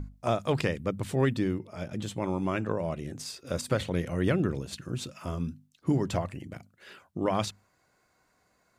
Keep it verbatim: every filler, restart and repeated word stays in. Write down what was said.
Uh, okay, but before we do, I, I just want to remind our audience, especially our younger listeners, um, who we're talking about. Ross